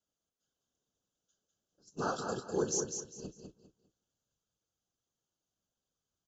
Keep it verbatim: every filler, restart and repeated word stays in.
Знахарь Кольский.